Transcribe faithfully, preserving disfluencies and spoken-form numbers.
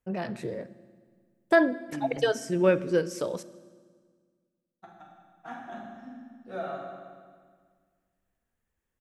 感觉。但台北这个词我也不是很熟悉。对啊，